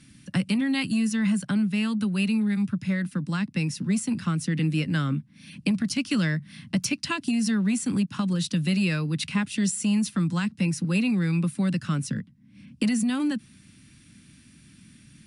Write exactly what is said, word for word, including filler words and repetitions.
An internet user has unveiled the waiting room prepared for Blackpink's recent concert in Vietnam. In particular, a TikTok user recently published a video which captures scenes from Blackpink's waiting room before the concert. It is known that